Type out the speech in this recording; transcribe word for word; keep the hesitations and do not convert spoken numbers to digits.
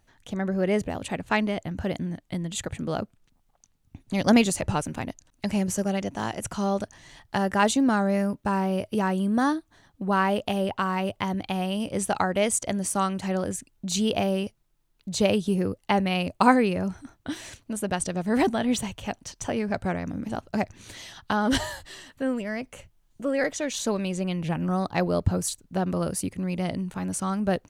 I can't remember who it is, but I will try to find it and put it in the, in the description below. Here, let me just hit pause and find it. Okay, I'm so glad I did that. It's called uh, Gajumaru by Yaima. Y A I M A is the artist, and the song title is G A J U M A R U. That's the best I've ever read letters. I can't tell you how proud I am of myself. Okay. Um, the lyric, the lyrics are so amazing in general. I will post them below so you can read it and find the song, but